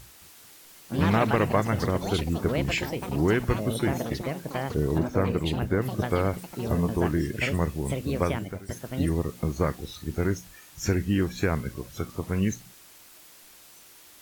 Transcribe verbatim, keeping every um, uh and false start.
На барабанах грав Сергій Табущик, двоє перкусистів – Олександр Лобіденко та Анатолій Шмаргун, бас-гітарист Ігор Закус, гітарист Сергій Овсянников, саксофоніст